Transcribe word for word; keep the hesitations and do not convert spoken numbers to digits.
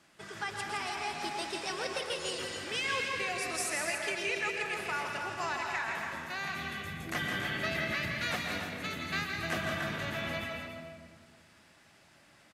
Pode cair aqui, tem que ter muito equilíbrio. Meu Deus do céu, equilíbrio é o que me falta. Vambora, cara.